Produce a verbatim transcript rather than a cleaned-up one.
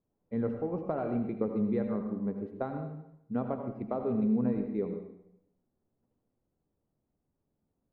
En los Juegos Paralímpicos de Invierno Turkmenistán no ha participado en ninguna edición.